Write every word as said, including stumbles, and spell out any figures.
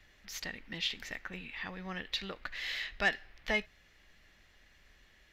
static mesh exactly how we want it to look, but they